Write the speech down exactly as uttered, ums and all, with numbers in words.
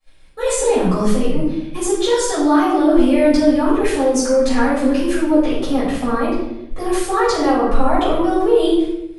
Listen, Uncle Phaeton, is it just to lie low here until yonder friends grow tired of looking for what they can't find, then fly to our part, or will we,